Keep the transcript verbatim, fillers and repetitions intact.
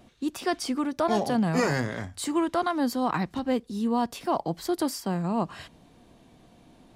이티가 지구를 떠났잖아요. 어, 예, 예. 지구를 떠나면서 알파벳 E와 T가 없어졌어요.